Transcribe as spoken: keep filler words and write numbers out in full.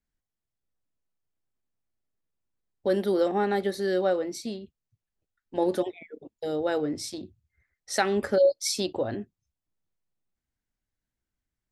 文组的话，那就是外文系，某种语文的外文系，商科气管。